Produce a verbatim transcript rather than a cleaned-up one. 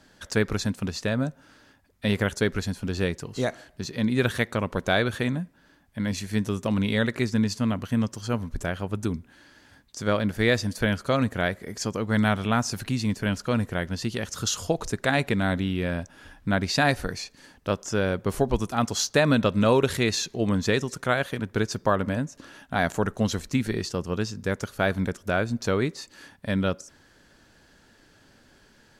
twee procent van de stemmen en je krijgt twee procent van de zetels. Ja. Dus, en iedere gek kan een partij beginnen. En als je vindt dat het allemaal niet eerlijk is, dan is het dan, nou, begin dan toch zelf een partij, ga wat doen. Terwijl in de V S en het Verenigd Koninkrijk, ik zat ook weer naar de laatste verkiezingen in het Verenigd Koninkrijk, dan zit je echt geschokt te kijken naar die, uh, naar die cijfers. Dat uh, bijvoorbeeld het aantal stemmen dat nodig is om een zetel te krijgen in het Britse parlement. Nou ja, voor de conservatieven is dat, wat is het, dertig, vijfendertigduizend, zoiets. En dat...